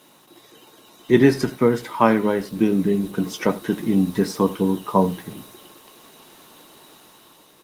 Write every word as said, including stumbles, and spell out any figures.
It is the first high-rise building constructed in DeSoto County.